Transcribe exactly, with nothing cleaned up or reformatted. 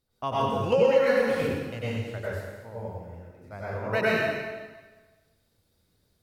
of the glory of the King in presence. Oh, man, ready.